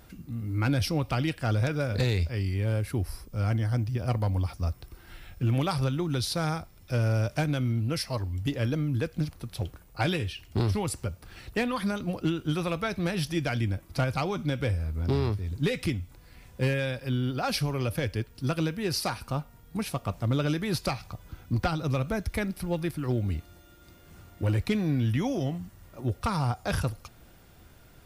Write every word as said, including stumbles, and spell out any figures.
معنا شنو التعليق على هذا؟ اي, أي شوف يعني عندي اربع ملاحظات. الملاحظه الاولى الساعه آه انا نشعر بالم لا تنجم تتصور. علاش؟ شنو السبب؟ لانه احنا الاضرابات ما جديده علينا، تعودنا بها، لكن آه الاشهر اللي فاتت الاغلبيه الساحقه مش فقط، اما الاغلبيه الساحقه نتاع الاضرابات كانت في الوظيفه العموميه، ولكن اليوم وقع اخذ